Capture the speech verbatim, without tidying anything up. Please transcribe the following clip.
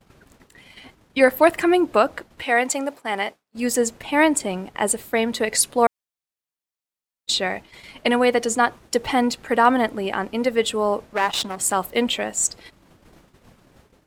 Your forthcoming book, Parenting the Planet, uses parenting as a frame to explore nature in a way that does not depend predominantly on individual, rational self-interest,